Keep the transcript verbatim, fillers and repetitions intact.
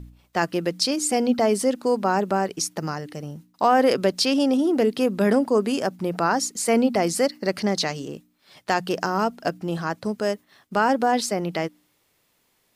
ताकि बच्चे सैनिटाइज़र को बार बार इस्तेमाल करें। और बच्चे ही नहीं बल्कि बड़ों को भी अपने पास सैनिटाइज़र रखना चाहिए ताकि आप अपने हाथों पर बार बार सैनिटाइज